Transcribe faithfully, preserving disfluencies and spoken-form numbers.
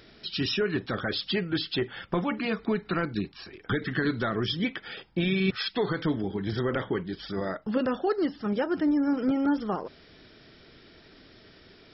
ці сёлета гасціннасці паводле якой традыцыі гэты календар узнік і што гэта ўвогуле за вынаходніцтва? Вынаходніцтвам я бы это не, не назвала.